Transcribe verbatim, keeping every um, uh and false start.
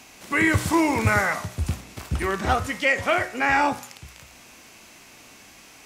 Be a fool now! You're about to get hurt now!